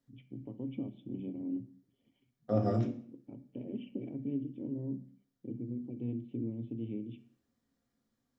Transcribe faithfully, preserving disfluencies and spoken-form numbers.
tipo, um pacote ósseo no geral, né? Aham. E até, acredite ou não, eu vi uma cadeira de segurança de redes